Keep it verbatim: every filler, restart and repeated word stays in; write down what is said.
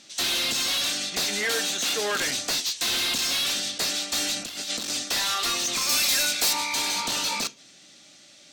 You can hear it distorting.